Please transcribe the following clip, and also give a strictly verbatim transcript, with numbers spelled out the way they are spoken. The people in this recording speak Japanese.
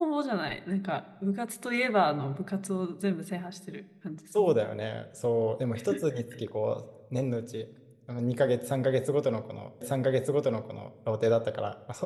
そうじゃない。なんか、部活といえば、あの、部活を全部制覇してる感じですね。そうだよね。そう。でも一つにつきこう、年のうち、あのにかげつ、さんかげつごとのこの、さんかげつごとのこのローテだったから、